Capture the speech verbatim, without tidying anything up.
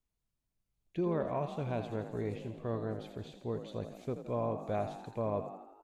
Dewar also has recreation programs for sports like football, basketball,